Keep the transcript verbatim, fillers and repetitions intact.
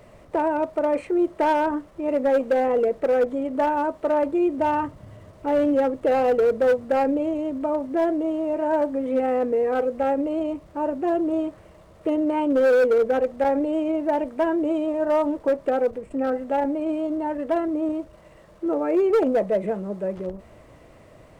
Та прошвіта, іргайдалі прогіда, прогіда, ай не втялі бовдамі, бовдамі, рогжемі, ордамі, ордамі, піменілі верхдамі, верхдамі, ромку тербс неждамі, неждамі. Ну, і він не бежану даю.